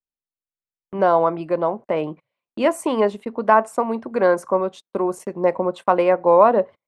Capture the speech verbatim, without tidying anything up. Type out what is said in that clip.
Não, amiga, não tem. E assim, as dificuldades são muito grandes, como eu te trouxe, né, como eu te falei agora.